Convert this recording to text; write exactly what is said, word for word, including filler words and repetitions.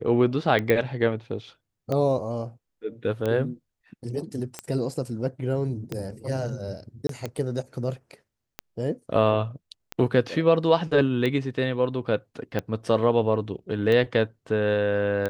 وبيدوس على الجرح جامد فشخ. اه اه. انت فاهم. البنت اللي بتتكلم اصلا في الباك جراوند فيها تضحك كده ضحك دارك، فاهم. اه. وكانت في برضو واحدة الليجاسي تاني برضو، كانت كانت متسربة برضو، اللي هي كانت